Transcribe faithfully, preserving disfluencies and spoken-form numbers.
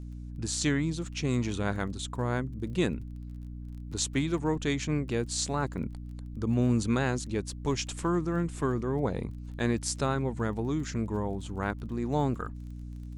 The series of changes I have described begin. The speed of rotation gets slackened, the moon's mass gets pushed further and further away, and its time of revolution grows rapidly longer.